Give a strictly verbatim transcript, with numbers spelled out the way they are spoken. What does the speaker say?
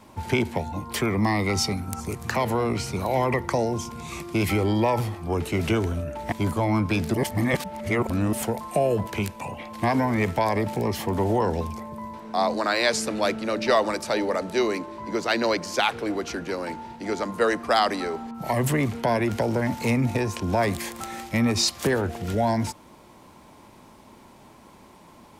People through the magazines, the covers, the articles. If you love what you're doing, you're going to be doing it here for all people, not only bodybuilders, for the world. Uh, when I asked him, like, you know, Joe, I want to tell you what I'm doing, he goes, I know exactly what you're doing. He goes, I'm very proud of you. Every bodybuilder in his life, in his spirit, wants